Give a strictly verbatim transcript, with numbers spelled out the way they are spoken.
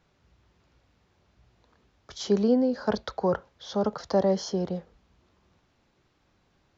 пчелиный хардкор сорок вторая серия